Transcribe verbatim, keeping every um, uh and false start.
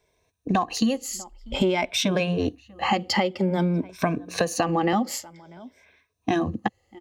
not his. He actually had taken them from for someone else. Now,